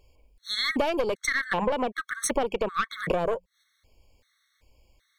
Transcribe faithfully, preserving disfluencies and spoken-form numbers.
ஏன் இந்த லெக்சரர் நம்மள மட்டும் பிரின்சிபால் கிட்ட மாட்டி விடுறாரோ?